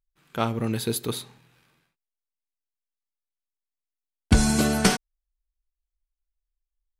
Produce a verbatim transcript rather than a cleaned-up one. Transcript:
Cabrones estos.